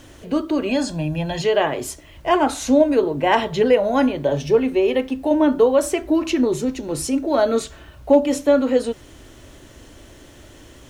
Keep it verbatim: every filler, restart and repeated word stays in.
do Turismo em Minas Gerais. Ela assume o lugar de Leônidas de Oliveira, que comandou a Secult nos últimos cinco anos, conquistando resultados.